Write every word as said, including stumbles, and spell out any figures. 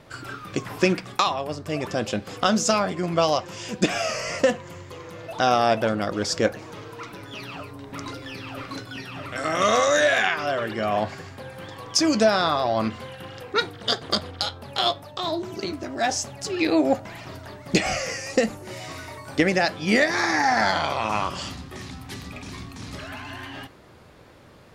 I think... Oh, I wasn't paying attention. I'm sorry, Goombella. uh, I better not risk it. Oh, yeah! There we go. Two down. I'll, I'll leave the rest to you. Give me that. Yeah!